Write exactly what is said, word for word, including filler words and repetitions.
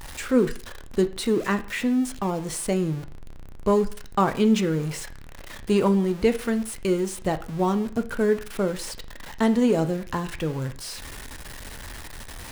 Truth, the two actions are the same. Both are injuries. The only difference is that one occurred first and the other afterwards.